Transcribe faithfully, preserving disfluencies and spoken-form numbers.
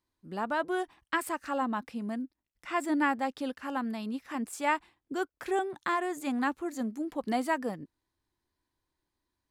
माब्लाबाबो आसा खालामाखैमोन खाजोना दाखिल खालामनायनि खान्थिया गोख्रों आरो जेंनाफोरजों बुंफबनाय जागोन।